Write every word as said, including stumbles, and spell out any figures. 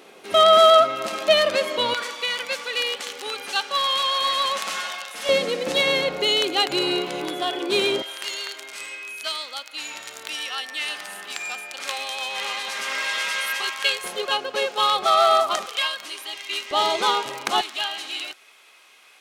Первый сбор, первый клич, путь готов. В синем небе я вижу зорницы золотых пионерских костров. Спой песню, как бывало, отрядный запевала, а я ее